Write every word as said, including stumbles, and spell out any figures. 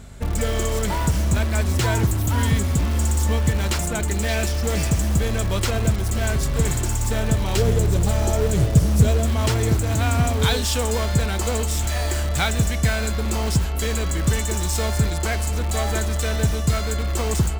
Like I just got it for free. Smoking out just like an ashtray. Been up, I'll tell them it's match day. Tell them my way is the highway. Tell them my way is the highway. I just show up, then I ghost. I just be counting the most. Been up, be bringing the sauce in his back to the cars. I just tell it to cover the coast.